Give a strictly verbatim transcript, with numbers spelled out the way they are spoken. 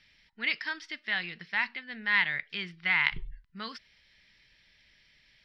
When it comes to failure, the fact of the matter is that most